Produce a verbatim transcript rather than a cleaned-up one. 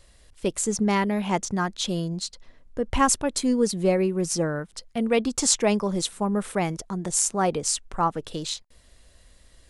Fix's manner had not changed, but Passepartout was very reserved and ready to strangle his former friend on the slightest provocation.